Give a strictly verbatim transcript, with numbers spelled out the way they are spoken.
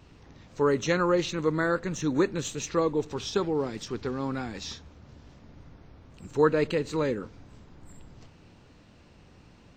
for a generation of Americans who witnessed the struggle for civil rights with their own eyes. And four decades later,